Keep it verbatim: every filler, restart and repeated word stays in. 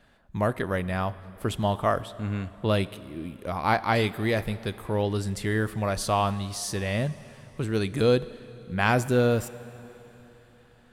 market right now for small cars. Mm-hmm. Like, I, I agree. I think the Corolla's interior, from what I saw in the sedan, was really good. Mazda